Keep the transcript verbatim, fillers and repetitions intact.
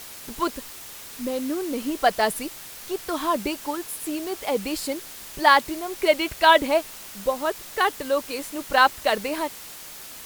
ਪੁੱਤ, ਮੈਨੂੰ ਨਹੀਂ ਪਤਾ ਸੀ ਕੀ ਤੁਹਾਡੇ ਕੋਲ ਸੀਮਿਤ ਐਡੀਸ਼ਨ ਪਲੈਟੀਨਮ ਕ੍ਰੈਡਿਟ ਕਾਰਡ ਹੈ। ਬਹੁਤ ਘੱਟ ਲੋਕ ਇਸ ਨੂੰ ਪ੍ਰਾਪਤ ਕਰਦੇ ਹਨ।